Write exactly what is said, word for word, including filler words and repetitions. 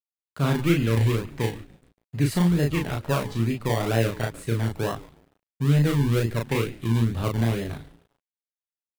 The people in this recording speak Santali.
ᱠᱟᱨᱜᱤᱞ ᱞᱟᱹᱲᱦᱟᱹᱭ ᱚᱠᱛᱚ ᱫᱤᱥᱚᱢ ᱞᱟᱹᱜᱤᱫ ᱟᱠᱚᱣᱟᱜ ᱡᱤᱣᱤ ᱠᱚ ᱟᱞᱟᱭ ᱟᱠᱟᱫ ᱥᱮᱱᱟ ᱠᱚᱣᱟᱜ ᱧᱮᱞᱮᱧ ᱧᱮᱞ ᱠᱟᱛᱮ ᱤᱧᱤᱧ ᱵᱷᱟᱵᱽᱱᱟᱭᱮᱱᱟ।